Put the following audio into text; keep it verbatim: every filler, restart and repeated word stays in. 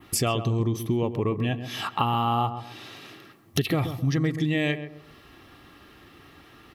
potenciál toho růstu a podobně. A teďka můžeme jít klidně